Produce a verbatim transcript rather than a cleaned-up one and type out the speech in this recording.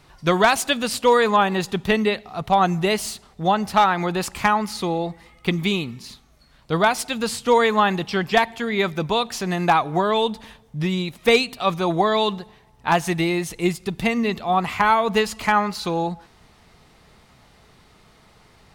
The rest of the storyline is dependent upon this one time where this council convenes. The rest of the storyline, the trajectory of the books, and in that world, the fate of the world as it is, is dependent on how this council